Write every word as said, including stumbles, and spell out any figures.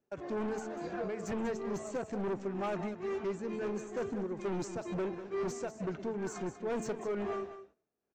تونس ما يلزمناش نستثمروا في الماضي، يلزمنا نستثمروا في المستقبل، مستقبل تونس للتوانسه الكل.